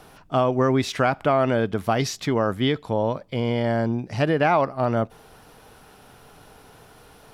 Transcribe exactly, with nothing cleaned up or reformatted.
uh, where we strapped on a device to our vehicle and headed out on a